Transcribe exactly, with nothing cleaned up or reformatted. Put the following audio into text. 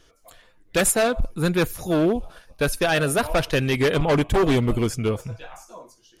Deshalb sind wir froh, dass wir eine Sachverständige im Auditorium begrüßen dürfen.